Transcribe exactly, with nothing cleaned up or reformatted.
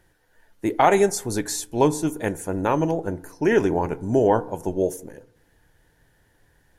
The audience was explosive and phenomenal and clearly wanted more of the Wolfman.